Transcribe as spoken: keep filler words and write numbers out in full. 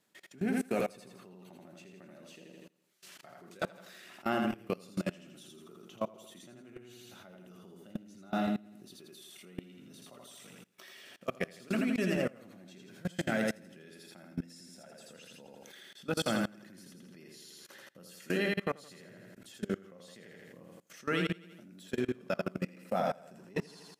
We've got a typical Common shape for an L shape backwards there. And we've got some measurements. So we've got the top is two centimeters, the height of the whole thing is nine, this bit's three, this part's three. Okay, so whenever you're doing the air Common shape, the first thing I tend to do is to find the missing sides first of all. So let's find the consistent base. That's three across here and two across here. Well, three and two, that would make five for the base.